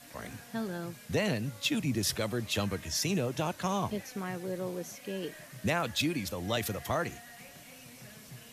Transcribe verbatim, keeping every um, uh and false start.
Hello. Then Judy discovered Chumba Casino dot com. It's my little escape. Now Judy's the life of the party.